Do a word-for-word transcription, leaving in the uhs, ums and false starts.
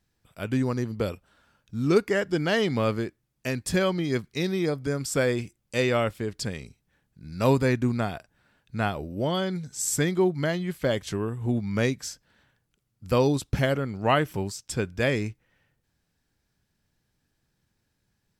I do you one even better. Look at the name of it and tell me if any of them say A R fifteen. No, they do not. Not one single manufacturer who makes those pattern rifles today